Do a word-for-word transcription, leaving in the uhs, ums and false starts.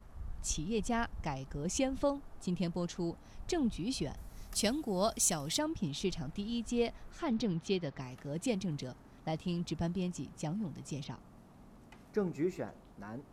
企业家改革先锋今天播出，政局选全国小商品市场第一街汉正街的改革见证者，来听值班编辑蒋勇的介绍。政局选难，